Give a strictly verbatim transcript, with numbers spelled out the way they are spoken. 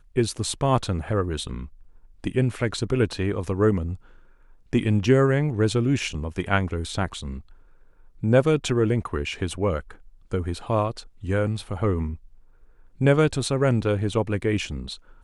is the Spartan heroism, the inflexibility of the Roman, the enduring resolution of the Anglo-Saxon, never to relinquish his work, though his heart yearns for home, never to surrender his obligations,